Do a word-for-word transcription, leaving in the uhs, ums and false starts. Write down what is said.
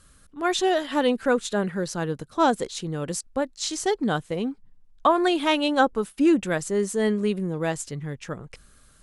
Marcia had encroached on her side of the closet, she noticed, but she said nothing, only hanging up a few dresses and leaving the rest in her trunk.